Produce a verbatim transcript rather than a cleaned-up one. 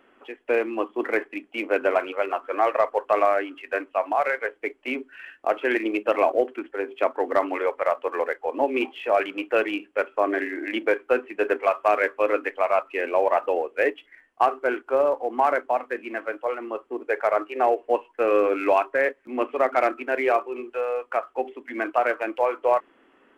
aceste măsuri restrictive de la nivel național raportat la incidența mare, respectiv acele limitări la optsprezece a programului operatorilor economici, a limitării persoanelor libertății de deplasare fără declarație la ora douăzeci, astfel că o mare parte din eventuale măsuri de carantină au fost uh, luate, măsura carantinării având uh, ca scop suplimentar eventual doar